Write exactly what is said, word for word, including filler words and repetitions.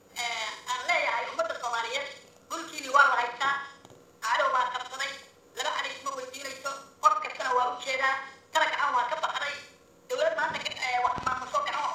aan leeyahay ummadda Soomaaliyeed dhulkiini waa la haystaa cadow baa qabsaday laba adeeg ma weydiinayso qof kastana waa u jeedaa kala gacan waa ka baxday dawlad maanta wax maamusho gacan